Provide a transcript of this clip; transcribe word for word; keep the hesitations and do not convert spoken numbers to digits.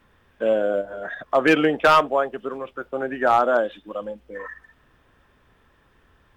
eh, averlo in campo anche per uno spezzone di gara è sicuramente